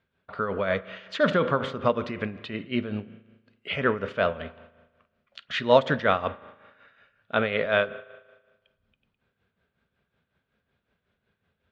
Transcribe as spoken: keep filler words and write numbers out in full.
her away. It serves no purpose to the public to even to even hit her with a felony. She lost her job. I mean, uh,